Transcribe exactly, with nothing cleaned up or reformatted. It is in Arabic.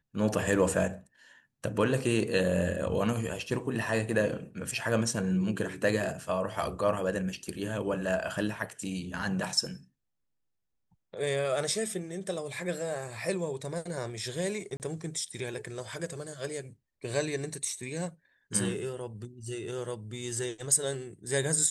نقطة حلوة فعلا. طب بقول لك ايه، آه وانا هشتري كل حاجة كده، مفيش حاجة مثلا ممكن احتاجها فاروح اجرها بدل ما اشتريها، ولا اخلي حاجتي عندي احسن؟ آه، انا شايف ان انت لو الحاجه غ- حلوه وتمنها مش غالي انت ممكن تشتريها، لكن لو حاجه تمنها غاليه غاليه ان انت تشتريها، زي ايه امم. يا ربي، زي ايه يا ربي، زي مثلا زي جهاز